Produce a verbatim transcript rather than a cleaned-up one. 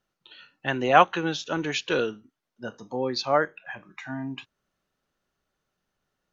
And the alchemist understood that the boy's heart had returned.